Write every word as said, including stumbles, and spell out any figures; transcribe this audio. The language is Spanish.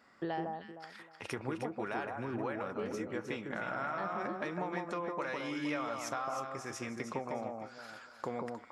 Bla, bla. Es que es muy popular, es muy bueno de principio a fin. Ah, hay un momento por ahí avanzado que se siente como, como